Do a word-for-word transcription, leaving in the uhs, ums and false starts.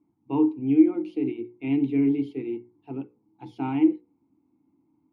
Both New York City and Jersey City have assigned